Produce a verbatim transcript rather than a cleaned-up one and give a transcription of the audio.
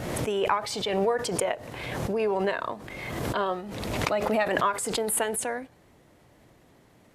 the oxygen were to dip, we will know. Um, like we have an oxygen sensor.